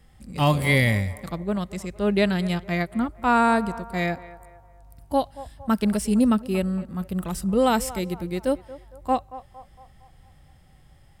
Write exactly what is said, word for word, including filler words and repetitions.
Gitu. Oke. Okay. Nyokap gue notice itu, dia nanya kayak kenapa gitu, kayak kok makin kesini makin makin kelas sebelas kayak gitu-gitu, kok